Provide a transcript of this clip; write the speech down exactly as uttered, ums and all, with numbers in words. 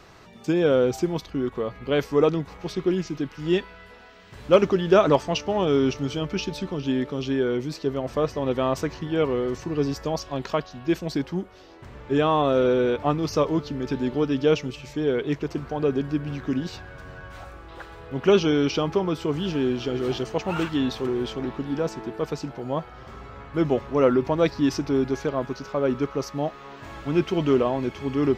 C'est euh, monstrueux, quoi. Bref, voilà, donc pour ce colis, c'était plié. Là, le colis là, alors franchement, euh, je me suis un peu chié dessus quand j'ai quand j'ai euh, vu ce qu'il y avait en face. Là, on avait un sacrieur euh, full résistance, un crack qui défonçait tout, et un, euh, un Osao qui mettait des gros dégâts. Je me suis fait euh, éclater le panda dès le début du colis. Donc là, je, je suis un peu en mode survie. J'ai franchement bégayé sur le, sur le colis là, c'était pas facile pour moi. Mais bon, voilà, le panda qui essaie de, de faire un petit travail de placement. On est tour deux là, on est tour deux, le